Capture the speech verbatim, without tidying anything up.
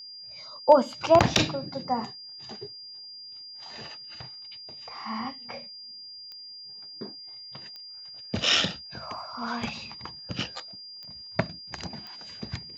О, спрячь-ка туда. Так. Ой.